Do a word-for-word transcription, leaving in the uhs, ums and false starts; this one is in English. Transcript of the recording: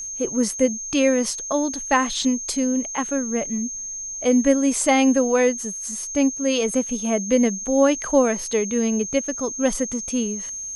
It was the dearest old-fashioned tune ever written, and Billy sang the words as distinctly as if he had been a boy chorister doing a difficult recitative.